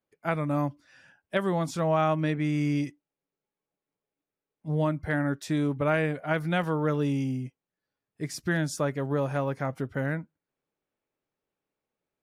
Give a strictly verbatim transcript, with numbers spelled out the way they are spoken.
I don't know, every once in a while, maybe one parent or two, but I, I've never really experienced like a real helicopter parent.